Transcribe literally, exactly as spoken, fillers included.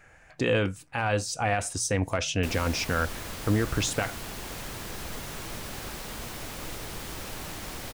As I asked the same question to Jon Schnur, from your perspective,